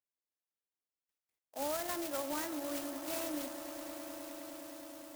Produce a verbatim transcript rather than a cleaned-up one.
Hola amigo Juan, muy bien.